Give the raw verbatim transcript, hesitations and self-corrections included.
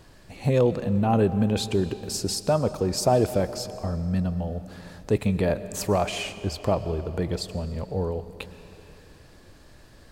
inhaled and not administered systemically, side effects are minimal. They can get thrush is probably the biggest one, you know, oral